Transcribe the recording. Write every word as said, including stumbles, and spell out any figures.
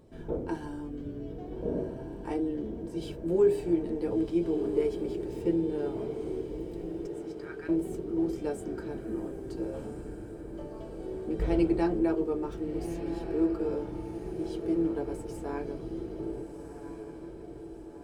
ähm, ein sich wohlfühlen in der Umgebung, in der ich mich befinde, und dass ich da ganz loslassen kann und äh, mir keine Gedanken darüber machen muss, wie ich wirke, wie ich bin oder was ich sage.